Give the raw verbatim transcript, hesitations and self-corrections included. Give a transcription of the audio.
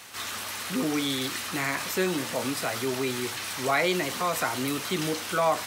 ยู วี นะฮะซึ่งผมใส่ ยู วี ไว้ในท่อสามนิ้วที่มุดลอด